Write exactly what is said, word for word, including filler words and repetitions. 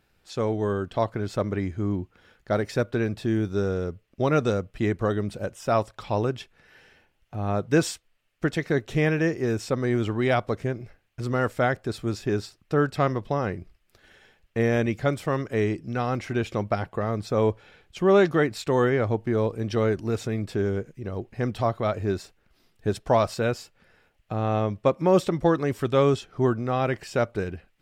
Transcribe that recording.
So we're talking to somebody who got accepted into the one of the P A programs at South College. Uh, this particular candidate is somebody who was a reapplicant. As a matter of fact, this was his third time applying. And he comes from a non-traditional background. So it's really a great story. I hope you'll enjoy listening to, you know, him talk about his his process. Um, but most importantly, for those who are not accepted,